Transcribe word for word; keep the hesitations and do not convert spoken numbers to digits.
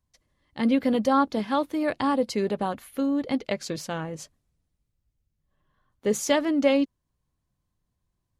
and you can adopt a healthier attitude about food and exercise. The seven-day